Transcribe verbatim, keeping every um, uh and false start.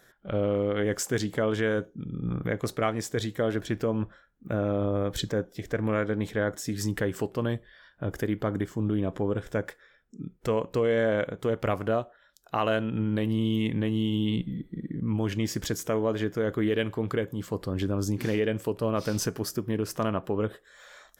jak jste říkal, že jako správně jste říkal, že při tom, při těch termojaderných reakcích vznikají fotony, které pak difundují na povrch, tak to, to, je, to je pravda, ale není, není možný si představovat, že to je jako jeden konkrétní foton, že tam vznikne jeden foton a ten se postupně dostane na povrch.